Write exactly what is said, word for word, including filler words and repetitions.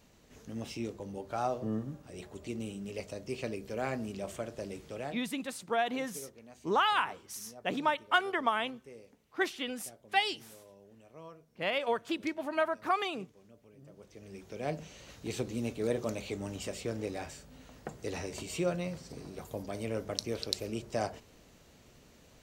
No hemos sido convocados mm-hmm. a discutir ni, ni la estrategia electoral ni la oferta electoral. Using to spread his lies that he might undermine Christians' faith, okay, or keep people from ever coming. Esta cuestión electoral, y eso tiene que ver con la hegemonización de las de las decisiones. Los compañeros del Partido Socialista